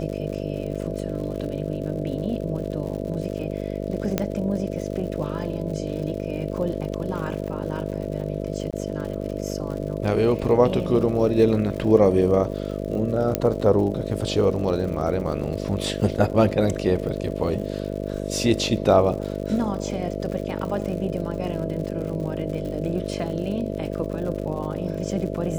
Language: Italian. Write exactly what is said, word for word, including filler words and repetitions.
che, che funzionano molto bene con i bambini, molto musiche, le cosiddette musiche spirituali, angeliche, col, ecco l'arpa, l'arpa è veramente eccezionale per il sonno. Avevo provato e... con i rumori della natura, aveva una tartaruga che faceva il rumore del mare, ma non funzionava granché perché poi si eccitava. No, certo, perché a volte i video magari hanno dentro il rumore del, degli uccelli, ecco, quello può, invece li può risvegliare